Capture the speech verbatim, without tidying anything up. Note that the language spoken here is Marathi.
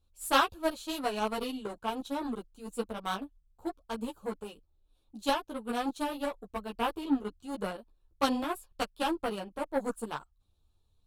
साठ वर्षे वयावरील लोकांच्या मृत्यूचे प्रमाण खूप अधिक होते, ज्यात रुग्णांच्या या उपगटातील मृत्यूदर पन्नास टक्क्यांपर्यंत पोहोचला.